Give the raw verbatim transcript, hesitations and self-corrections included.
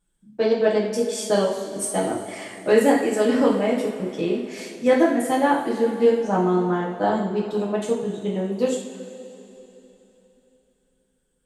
Beni bölebilecek kişiler olsun istemem. O yüzden izole olmaya çok okeyim. Ya da mesela üzüldüğüm zamanlarda hani bir duruma çok üzgünümdür.